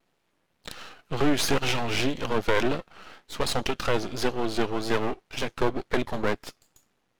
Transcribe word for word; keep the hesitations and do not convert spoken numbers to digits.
Rue Sergent J. Revel, soixante-treize, zéro zéro zéro Jacob-Pelcombette